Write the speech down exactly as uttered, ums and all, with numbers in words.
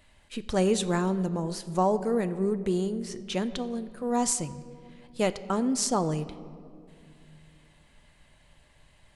She plays round the most vulgar and rude beings, gentle and caressing, yet unsullied.